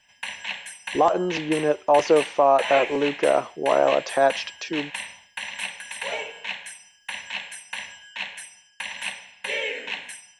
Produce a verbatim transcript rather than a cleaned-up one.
Lawton's unit also fought at Lucca while attached to